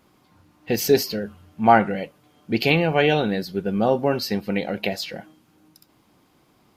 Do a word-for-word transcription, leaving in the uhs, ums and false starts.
His sister, Margaret, became a violinist with the Melbourne Symphony Orchestra.